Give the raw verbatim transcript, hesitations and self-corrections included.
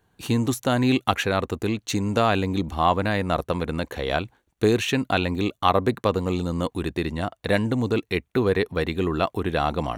ഹിന്ദുസ്ഥാനിയിൽ അക്ഷരാർത്ഥത്തിൽ ചിന്ത അല്ലെങ്കിൽ ഭാവന എന്നർത്ഥം വരുന്ന ഖയാൽ, പേർഷ്യൻ അല്ലെങ്കിൽ അറബിക് പദങ്ങളിൽ നിന്ന് ഉരുത്തിരിഞ്ഞ രണ്ട് മുതൽ എട്ട് വരെ വരികളുള്ള ഒരു രാഗമാണ്.